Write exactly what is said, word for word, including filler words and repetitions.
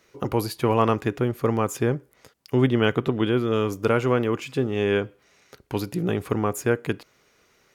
a pozisťovala nám tieto informácie. Uvidíme, ako to bude. Zdražovanie určite nie je pozitívna informácia, keď